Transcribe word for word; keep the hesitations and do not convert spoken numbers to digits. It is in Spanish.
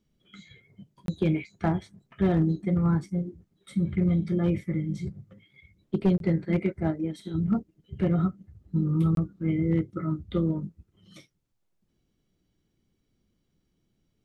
con quién estás realmente no hace simplemente la diferencia y que intenta de que cada día sea mejor, pero uno no puede de pronto